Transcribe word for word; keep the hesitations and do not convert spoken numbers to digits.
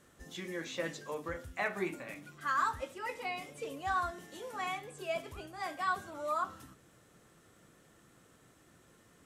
Junior sheds over everything. 好 ，It's your turn， 请用英文写的评论告诉我